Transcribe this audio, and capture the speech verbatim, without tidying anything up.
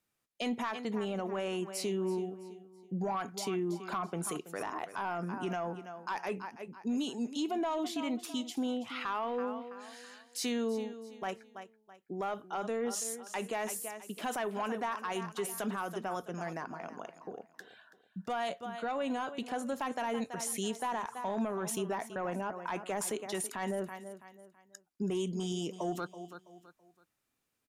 impacted me in a way to want to compensate for that. Um, you know, I, I, I me, even though she didn't teach me how to like love others, I guess because I wanted that, I just somehow developed and learned that my own way. Cool. But growing up, because of the fact that I didn't receive that at home or receive that growing up, I guess it just kind of made me over